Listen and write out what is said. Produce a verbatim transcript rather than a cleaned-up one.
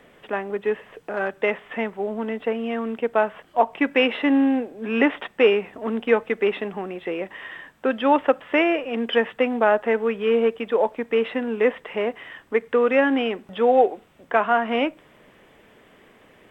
Languages test हैं वो होने चाहिए उनके पास। ऑक्यूपेशन लिस्ट पे उनकी ऑक्यूपेशन होनी चाहिए। तो जो सबसे इंटरेस्टिंग बात है वो ये है कि जो ऑक्यूपेशन लिस्ट है विक्टोरिया ने जो कहा है